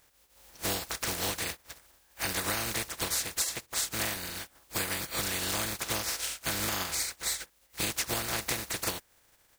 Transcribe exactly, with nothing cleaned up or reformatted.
walk toward it, and around it will sit six men, wearing only loincloths and masks, each one identical